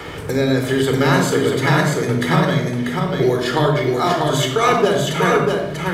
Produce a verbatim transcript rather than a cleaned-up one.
And then if there's a massive attack incoming, incoming, or charging, or describe that, describe that time.